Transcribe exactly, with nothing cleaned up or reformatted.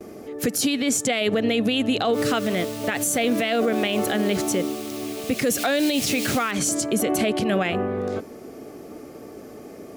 For to this day, when they read the Old Covenant, that same veil remains unlifted, because only through Christ is it taken away.